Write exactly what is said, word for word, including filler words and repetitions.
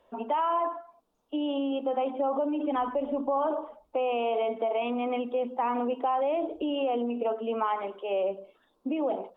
i tot això condicionat per supost per el terreny en el que estan ubicades i el microclima en el que viuen.